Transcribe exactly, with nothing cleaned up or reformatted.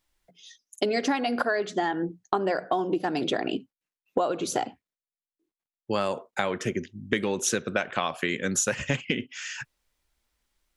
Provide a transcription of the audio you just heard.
and you're trying to encourage them on their own becoming journey, what would you say? Well, I would take a big old sip of that coffee and say,